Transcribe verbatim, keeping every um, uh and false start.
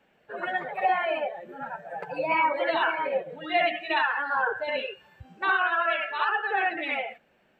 உள்ளே நிற்கிறார். சரி, நான் அவரை பார்க்க வேண்டுமே.